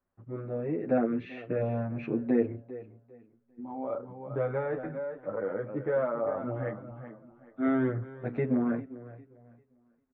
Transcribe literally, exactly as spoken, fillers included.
هونداي، لا مش مش قدامي. ما هو ده لاعب، آه، دي كده مهاجم. امم اكيد مهاجم.